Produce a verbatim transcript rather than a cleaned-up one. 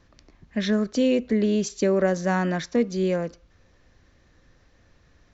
желтеют листья у розана что делать